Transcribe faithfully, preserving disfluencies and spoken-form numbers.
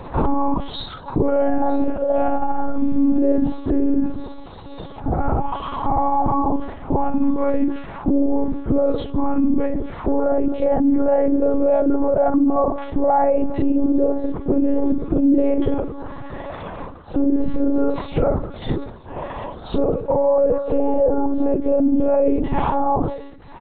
This is half one by four plus one by four. I can't write the value, I'm not writing the manipulator. So this is the structure. So all is again right half.